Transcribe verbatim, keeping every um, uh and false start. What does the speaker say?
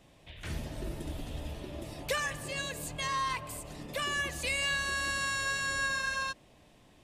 Curse you, snacks! Curse you!